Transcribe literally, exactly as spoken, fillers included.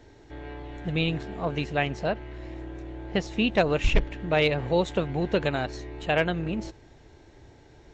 The meanings of these lines are: his feet are worshipped by a host of Bhutaganas. Charanam means